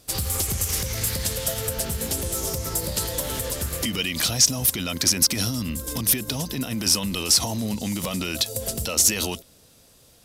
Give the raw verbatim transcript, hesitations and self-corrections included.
Über den Kreislauf gelangt es ins Gehirn und wird dort in ein besonderes Hormon umgewandelt, das Serotonin.